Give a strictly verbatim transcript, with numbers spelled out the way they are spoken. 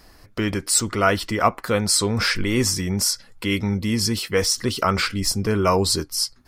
bildet zugleich die Abgrenzung Schlesiens gegen die sich westlich anschließende Lausitz.